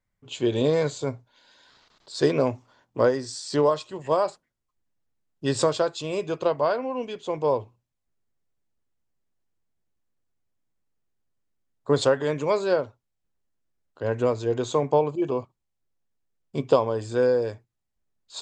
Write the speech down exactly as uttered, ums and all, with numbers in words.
diferença. Sei não. Mas eu acho que o Vasco, eles são chatinhos, hein? Deu trabalho no Morumbi pro São Paulo. Começaram ganhando de um a zero. Ganharam de um a zero e o São Paulo virou. Então, mas é.